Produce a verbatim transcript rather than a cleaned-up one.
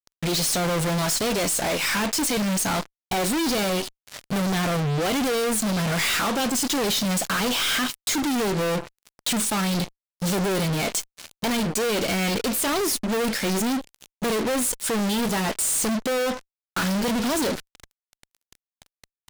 ready to start over in Las Vegas, I had to say to myself, every day, no matter what it is, no matter how bad the situation is, I have to be able to find the good in it. And I did, and it sounds really crazy, but it was, for me, that simple, I'm going to be positive.